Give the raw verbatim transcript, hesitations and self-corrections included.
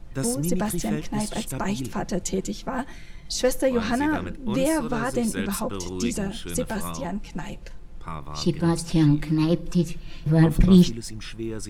wo Sebastian Kneipp als Beichtvater tätig war. Schwester Johanna, wer war denn überhaupt dieser Sebastian Kneipp? Sebastian Kneipp, das war Priester.